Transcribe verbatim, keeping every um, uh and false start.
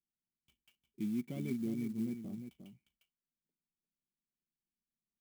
Èyíká lè gbé onígun mẹ́ta.